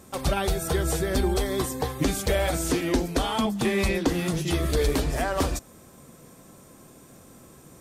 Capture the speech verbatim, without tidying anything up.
Pra esquecer o ex, esquece o mal que ele te fez.